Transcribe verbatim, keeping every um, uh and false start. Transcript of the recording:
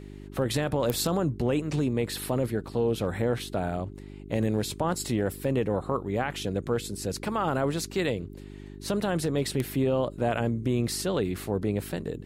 For example, if someone blatantly makes fun of your clothes or hairstyle, and in response to your offended or hurt reaction, the person says, "Come on, I was just kidding," sometimes it makes me feel that I'm being silly for being offended.